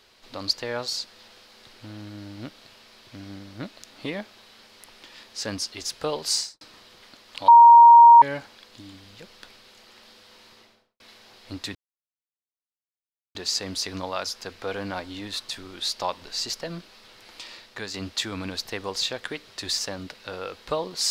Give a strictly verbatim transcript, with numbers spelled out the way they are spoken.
downstairs, mm-hmm. Mm-hmm. here, sends its pulse here, yep, into the same signal as the button I used to start the system. Goes into a monostable circuit to send a pulse